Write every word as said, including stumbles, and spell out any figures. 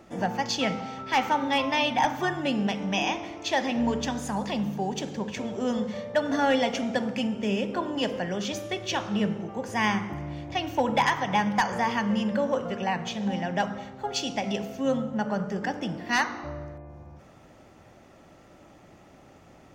và phát triển, Hải Phòng ngày nay đã vươn mình mạnh mẽ, trở thành một trong sáu thành phố trực thuộc Trung ương, đồng thời là trung tâm kinh tế, công nghiệp và logistics trọng điểm của quốc gia. Thành phố đã và đang tạo ra hàng nghìn cơ hội việc làm cho người lao động, không chỉ tại địa phương mà còn từ các tỉnh khác.